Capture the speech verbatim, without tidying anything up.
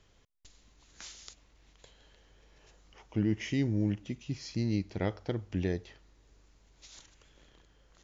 включи мультики синий трактор блядь